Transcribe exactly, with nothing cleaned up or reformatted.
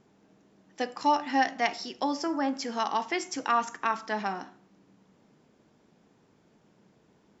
The court heard that he also went to her office to ask after her.